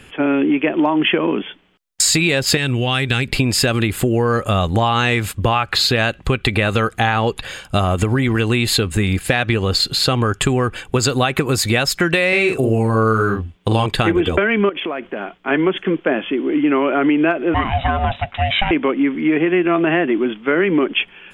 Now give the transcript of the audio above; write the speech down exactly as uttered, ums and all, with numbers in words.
uh, you get long shows. C S N Y nineteen seventy-four uh, live box set put together out, uh, the re-release of the fabulous summer tour. Was it like it was yesterday or a long time ago? It was ago? very much like that. I must confess. It, you know, I mean, that is almost a cliche, but you, you hit it on the head. It was very much